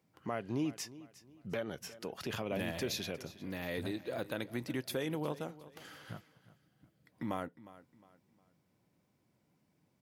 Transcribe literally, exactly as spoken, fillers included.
Maar niet Bennett, toch? Die gaan we daar nee, niet tussen zetten. Nee, nee. De, uiteindelijk wint hij er twee in de Vuelta. Ja. Maar